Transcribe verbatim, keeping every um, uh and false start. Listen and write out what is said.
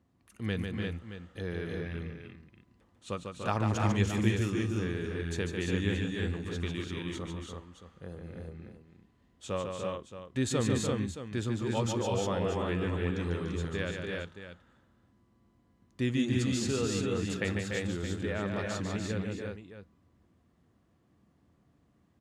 Men, men, men øh, så, så, så har du måske mere frihed øh, til at vælge øh, nogle forskellige øvelser. Så, så, så det som, det, som, det, som du også overvejer, når du vælger nogle af de her øvelser, det er, det er, det er det vi er interesseret i i træningsstyrke, det er at maksimere